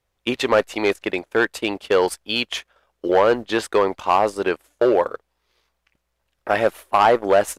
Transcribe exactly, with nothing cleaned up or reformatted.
Each of my teammates getting thirteen kills each, one just going positive four. I have five less